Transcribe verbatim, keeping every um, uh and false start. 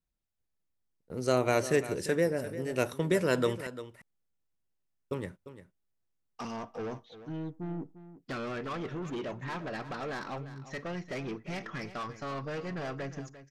Giờ vào chơi thử cho biết ạ. Nên là không biết là Đồng Tháp không nhỉ? Ờ, ủa, ừm, ừm, trời ơi, nói về thú vị Đồng Tháp mà đảm bảo là ông sẽ có cái trải nghiệm khác hoàn toàn so với cái nơi ông đang sinh